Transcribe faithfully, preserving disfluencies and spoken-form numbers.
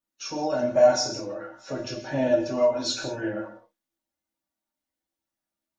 Troll ambassador for Japan throughout his career.